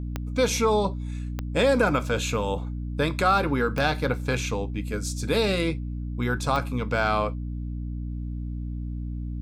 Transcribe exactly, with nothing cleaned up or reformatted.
official and unofficial. Thank God we are back at official, because today we are talking about